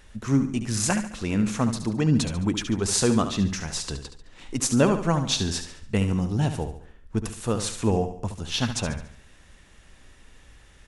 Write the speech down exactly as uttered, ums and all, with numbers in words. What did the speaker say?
grew exactly in front of the window in which we were so much interested, its lower branches being on a level with the first floor of the chateau.